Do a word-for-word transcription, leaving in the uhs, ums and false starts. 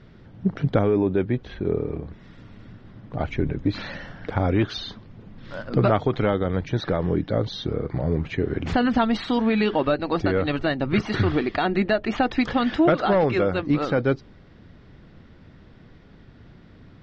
დაველოდებით არჩევნების თარიღს და ნახოთ რა განაჩენს გამოიტანს მომრჩეველი. სადაც ამის სურვილი იყო ბატონო კონსტანტინე ბრძანიშვილი და ვიცი სურვილი კანდიდატისა თვითონ თუ ადგილზე იქ სადაც